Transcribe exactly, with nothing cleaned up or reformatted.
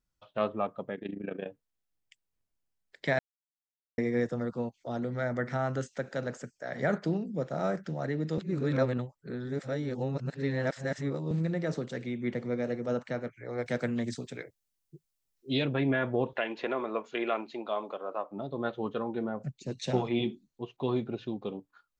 पचास लाख का पैकेज भी लगा है। क्या लगेगा ये तो मेरे को मालूम है, बट हाँ दस तक का लग सकता है यार। तू बता, तुम्हारी भी तो कोई लव नो भाई हो, मतलब उन्होंने क्या सोचा कि बीटेक वगैरह के बाद अब क्या कर रहे हो या क्या करने की सोच रहे हो? यार भाई मैं बहुत टाइम से ना मतलब फ्रीलांसिंग काम कर रहा था अपना, तो मैं सोच रहा हूँ कि मैं अच्छा अच्छा। उसको ही उसको ही प्रस्यू करूँ।